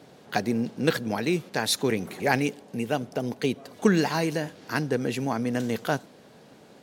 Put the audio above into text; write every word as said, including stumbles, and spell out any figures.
قاعدين نخدموا عليه تاع سكورينج، يعني نظام تنقيط. كل عائلة عندها مجموعة من النقاط